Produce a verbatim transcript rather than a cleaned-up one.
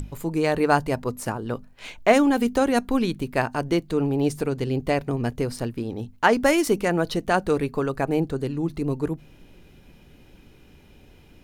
profughi arrivati a Pozzallo. È una vittoria politica, ha detto il ministro dell'Interno Matteo Salvini. Ai paesi che hanno accettato il ricollocamento dell'ultimo gruppo